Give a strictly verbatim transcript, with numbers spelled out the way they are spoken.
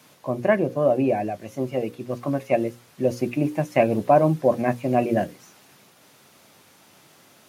Contrario todavía a la presencia de equipos comerciales, los ciclistas se agruparon por nacionalidades.